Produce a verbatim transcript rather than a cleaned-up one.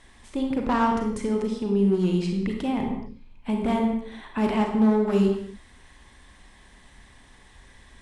Think about until the humiliation began, and then I'd have no way